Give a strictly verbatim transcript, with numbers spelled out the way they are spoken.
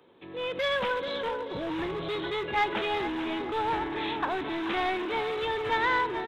你对我说，我们只是擦肩而过，好的男人有那么